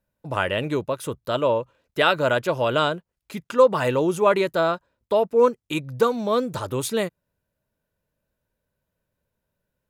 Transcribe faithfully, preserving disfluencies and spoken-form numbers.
भाड्यान घेवपाक सोदतालो त्या घराच्या हॉलांत कितलो भायलो उजवाड येता तो पळोवन एकदम मन धादोसलें.